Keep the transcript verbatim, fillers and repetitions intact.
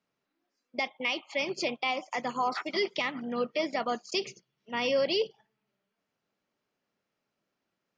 That night, French sentries at the hospital camp noticed about six Maori